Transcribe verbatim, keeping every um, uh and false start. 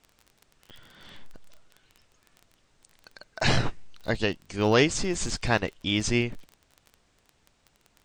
Okay, Glacius is kind of easy.